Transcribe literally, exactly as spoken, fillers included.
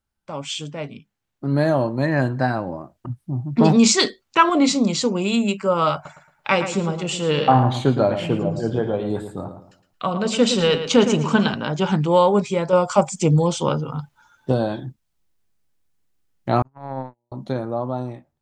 导师带你？没有，没人带我。你你是，但问题是你是唯一一个 I T 吗？就是啊，是的，是的，就这个意思。哦，那确实确实挺困难的，就很多问题啊都要靠自己摸索，是吧？对，然后对老板也。